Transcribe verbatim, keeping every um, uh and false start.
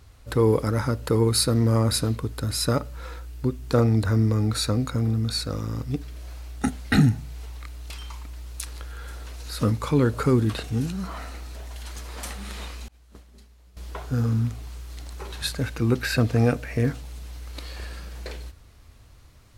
To arahato samma sambuddhassa buddhang dhammang sanghang namasami. So I'm color coded here. Um, just have to look something up here.